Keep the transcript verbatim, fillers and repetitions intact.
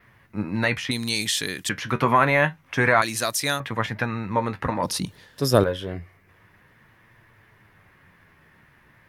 najprzyjemniejszy? Czy przygotowanie, czy realizacja, czy właśnie ten moment promocji? To zależy.